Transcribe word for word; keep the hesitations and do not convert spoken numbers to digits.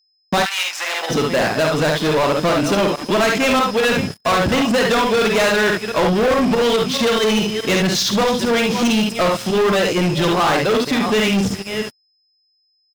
finding examples of that. That was actually a lot of fun. So what I came up with are things that don't go together. A warm bowl of chili in the sweltering heat of Florida in July. Those two things